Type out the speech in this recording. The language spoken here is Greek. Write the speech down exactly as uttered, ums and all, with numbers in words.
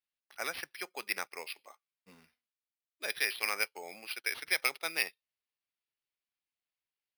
αλλά σε πιο κοντινά πρόσωπα. Mm. Ναι, ξέρεις, τον αδερφό μου, σε, σε τέτοια πράγματα ναι.